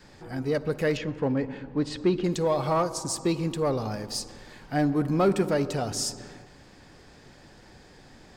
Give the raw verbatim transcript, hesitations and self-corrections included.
and the application from it would speak into our hearts and speak into our lives and would motivate us